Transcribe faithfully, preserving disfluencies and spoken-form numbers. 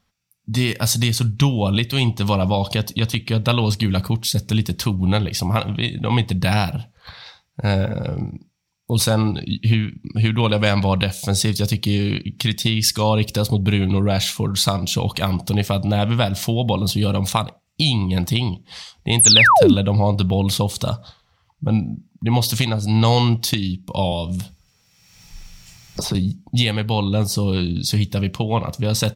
det, alltså det är så dåligt att inte vara vaket. Jag tycker att Dalots gula kort sätter lite tonen liksom. Han, vi, de är inte där. Uh, och sen hur, hur dåliga vi än var defensivt. Jag tycker ju kritik ska riktas mot Bruno, Rashford, Sancho och Antony, för att när vi väl får bollen så gör de fan ingenting. Det är inte lätt heller, de har inte boll så ofta. Men det måste finnas någon typ av, alltså, ge mig bollen så, så hittar vi på något. Vi har sett